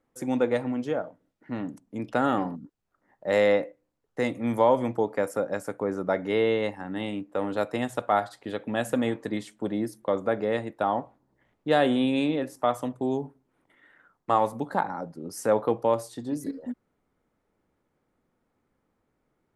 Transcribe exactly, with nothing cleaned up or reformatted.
Segunda Guerra Mundial. Hum, Então, é, tem- envolve um pouco essa, essa coisa da guerra, né? Então já tem essa parte que já começa meio triste por isso, por causa da guerra e tal. E aí eles passam por maus bocados, é o que eu posso te dizer.